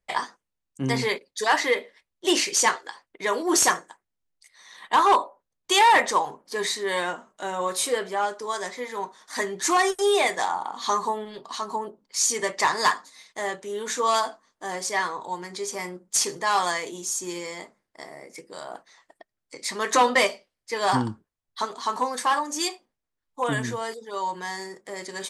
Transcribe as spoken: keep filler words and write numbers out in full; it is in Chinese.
了，但是主要是历史向的、人物向的。然后第二种就是呃，我去的比较多的是这种很专业的航空航空系的展览，呃，比如说呃，像我们之前请到了一些呃这个什么装备，这个航航空的发动机。或者说就是我们呃这个